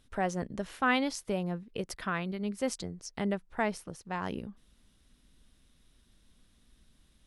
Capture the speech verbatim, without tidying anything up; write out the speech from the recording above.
present the finest thing of its kind in existence and of priceless value.